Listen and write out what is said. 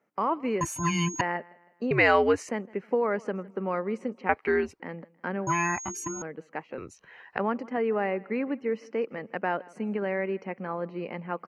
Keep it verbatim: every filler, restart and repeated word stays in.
Obviously, that email was sent before some of the more recent chapters and unaware of similar discussions. I want to tell you I agree with your statement about singularity technology and how